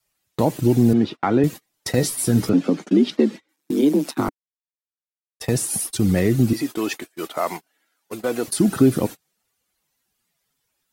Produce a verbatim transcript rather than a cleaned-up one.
Dort wurden nämlich alle Testzentren verpflichtet, jeden Tag Tests zu melden, die sie durchgeführt haben. Und weil wir Zugriff auf